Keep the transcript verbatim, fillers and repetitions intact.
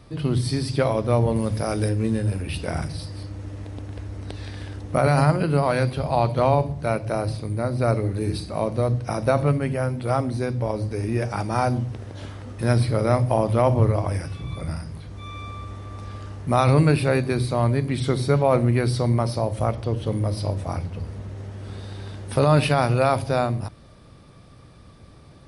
توصیه است که آداب المتعلمین نوشته است. برای همه رعایت آداب در درس خوندن ضروری است. آداب ادب میگن رمز بازدهی عمل این است که آدم آداب رو رعایت میکنند. مرحوم شهید ثانی بیست و سه بار میگه ثم سافرت و ثم سافرت. فلان شهر رفتم